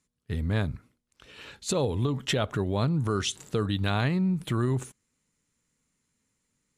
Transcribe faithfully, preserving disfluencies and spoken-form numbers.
Amen. So, Luke chapter one, verse thirty-nine through